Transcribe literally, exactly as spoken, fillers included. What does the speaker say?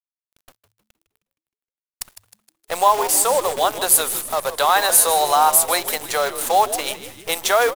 And while we saw the wonders of, of a dinosaur last week in Job forty, in Job